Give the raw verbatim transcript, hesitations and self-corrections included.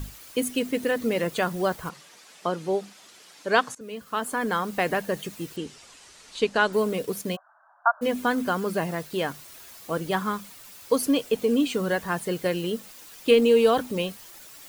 इसकी फितरत में रचा हुआ था और वो रक्स में खासा नाम पैदा कर चुकी थी। शिकागो में उसने अपने फ़न का मुजाहरा किया और यहाँ उसने इतनी शोहरत हासिल कर ली कि न्यूयॉर्क में